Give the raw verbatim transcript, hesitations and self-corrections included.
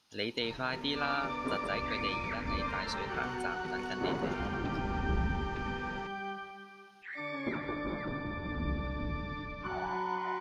你哋快啲啦!侄仔佢哋而家喺大水潭站等緊你哋。